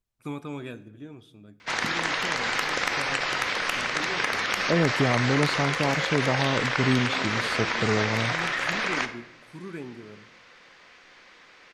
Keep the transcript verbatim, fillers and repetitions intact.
Aklıma tam o geldi biliyor musun? Bak şöyle bir şey var. Sen seversin. Farkında mısın onun? Evet yani böyle sanki her şey daha griymiş gibi hissettiriyor bana. Ama kuru böyle bir kuru rengi var.